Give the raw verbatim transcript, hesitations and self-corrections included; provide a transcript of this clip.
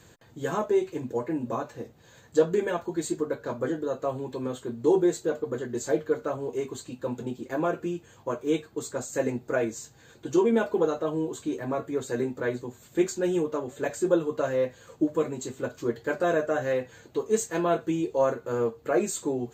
यहाँ पे एक इंपॉर्टेंट बात है, जब भी मैं आपको किसी प्रोडक्ट का बजट बताता हूं तो मैं उसके दो बेस पे आपका बजट डिसाइड करता हूं, एक उसकी कंपनी की एमआरपी और एक उसका सेलिंग प्राइस। तो जो भी मैं आपको बताता हूं उसकी एमआरपी और सेलिंग प्राइस वो फिक्स नहीं होता, वो फ्लेक्सिबल होता है, ऊपर नीचे फ्लक्चुएट करता रहता है। तो इस एमआरपी और प्राइस को